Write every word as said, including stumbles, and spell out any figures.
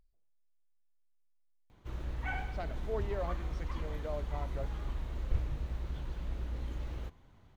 Signed a four-year, one hundred sixty million dollars contract.